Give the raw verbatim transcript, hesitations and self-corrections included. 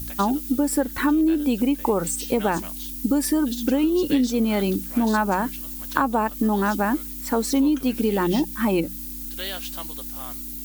बोसोरथामनि degree course एबा बोसोर ब्रैनि इन्जिनियारिं नङाबा आबाद नङाबा सावस्रिनि डिग्री लानो हायो।